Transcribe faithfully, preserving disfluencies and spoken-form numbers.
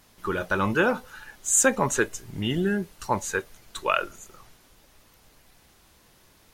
Nicolas Palander, cinquante-sept mille trente-sept Thouars